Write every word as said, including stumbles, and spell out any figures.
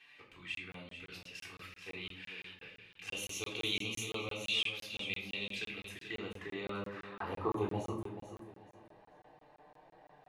používání prostě slov, který zase jsou to jiný slova, než jsme my měli před dvaceti lety, ale a jako vymezit, vymezit, vymezit.